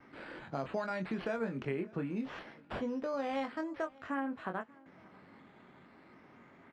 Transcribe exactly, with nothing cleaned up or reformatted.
Uh, four nine two seven, Kate, please. 진도의 한적한 바닷가